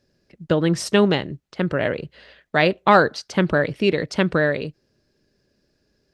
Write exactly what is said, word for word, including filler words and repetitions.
Building snowmen, temporary, right? Art, temporary. Theater, temporary.